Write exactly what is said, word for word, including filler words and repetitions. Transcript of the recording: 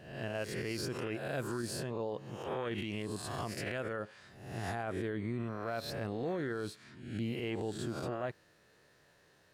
And that's basically every single employee being able to come together and have their union reps and lawyers be able to collect